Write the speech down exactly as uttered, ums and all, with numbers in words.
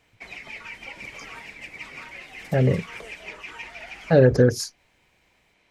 Yani evet, evet.